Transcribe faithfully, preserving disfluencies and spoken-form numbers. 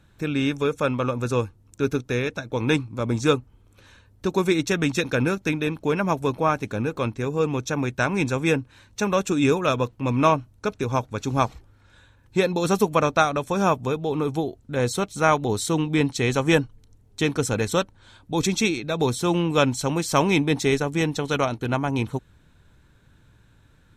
Thiên Lý với phần bàn luận vừa rồi từ thực tế tại Quảng Ninh và Bình Dương. Thưa quý vị, trên bình diện cả nước tính đến cuối năm học vừa qua thì cả nước còn thiếu hơn một trăm mười tám nghìn giáo viên, trong đó chủ yếu là bậc mầm non, cấp tiểu học và trung học. Hiện Bộ Giáo dục và Đào tạo đã phối hợp với Bộ Nội vụ đề xuất giao bổ sung biên chế giáo viên. Trên cơ sở đề xuất, Bộ Chính trị đã bổ sung gần sáu mươi sáu nghìn biên chế giáo viên trong giai đoạn từ năm hai nghìn không trăm